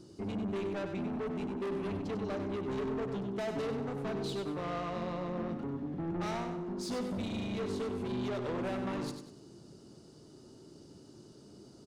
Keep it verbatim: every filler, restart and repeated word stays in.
in negavivo di perrecchie lagne dello tutta dello faccio fa. Ah, Sofia, Sofia, oramai